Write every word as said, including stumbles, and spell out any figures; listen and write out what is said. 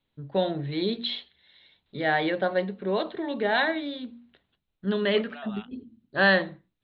um convite. E aí eu tava indo pro outro lugar e no meio Foi do pra lá. caminho. É.